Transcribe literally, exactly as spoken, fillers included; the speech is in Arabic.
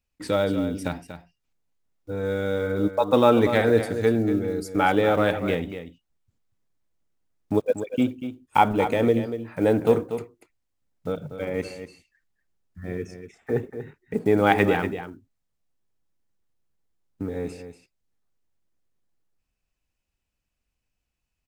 سؤال سهل. آه، البطلة اللي كانت في فيلم إسماعيلية رايح جاي. منى زكي، عبلة كامل، حنان ترك. آه، ماشي. ماشي. اتنين واحد يا عم. ماشي.